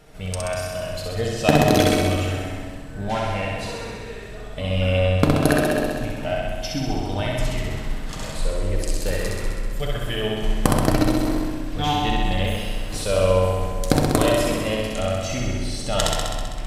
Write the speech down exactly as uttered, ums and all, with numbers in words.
me last time. So here's the side pusher. One hit, and uh, two will glance you. So he gets to say flicker field, which no. he didn't make. So glancing hit of two stun.